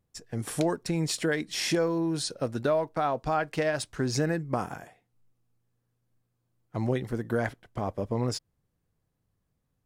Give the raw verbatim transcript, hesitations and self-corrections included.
and fourteen straight shows of the Dog Pile Podcast presented by. I'm waiting for the graphic to pop up. I'm going to.